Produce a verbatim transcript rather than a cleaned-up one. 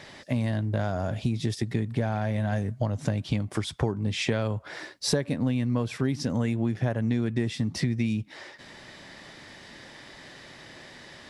and uh, he's just a good guy, and I want to thank him for supporting this show. Secondly, and most recently, we've had a new addition to the